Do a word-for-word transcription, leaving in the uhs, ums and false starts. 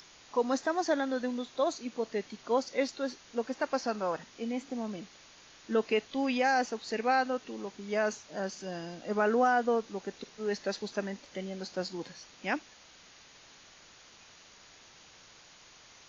Como estamos hablando de unos dos hipotéticos, esto es lo que está pasando ahora, en este momento. Lo que tú ya has observado, tú lo que ya has, has uh, evaluado, lo que tú, tú estás justamente teniendo estas dudas, ¿ya?